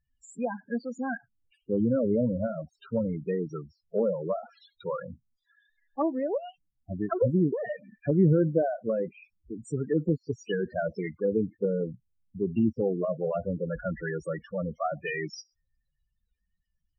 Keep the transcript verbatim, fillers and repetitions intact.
Yeah, this was not. Well, you know, we only have twenty days of oil left, Tori. Oh, really? Have you, oh, have you, have you heard that, like, it's, it's just a scare tactic. I think the, the diesel level, I think, in the country is like twenty-five days.